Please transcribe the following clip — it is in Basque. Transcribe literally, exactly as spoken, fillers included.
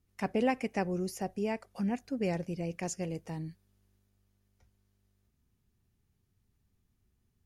Kapelak eta buruzapiak onartu behar dira ikasgeletan.